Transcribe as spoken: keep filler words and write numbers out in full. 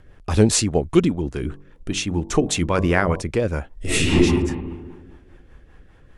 I don't see what good it will do, but she will talk to you by the hour together, if she wishes it.